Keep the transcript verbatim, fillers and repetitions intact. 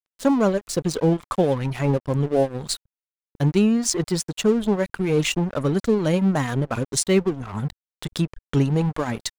Some relics of his old calling hang upon the walls, and these it is the chosen recreation of a little lame man about the stable-yard to keep gleaming bright.